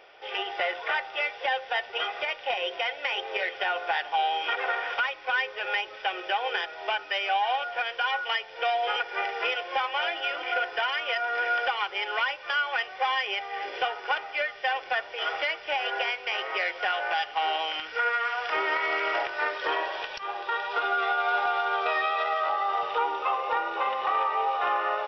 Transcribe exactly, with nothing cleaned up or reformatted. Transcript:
She says, cut yourself a piece of cake and make yourself at home. I tried to make some donuts, but they all turned out like stone. In summer, you should diet. Start in right now and try it. So cut yourself a piece of cake and make yourself at home.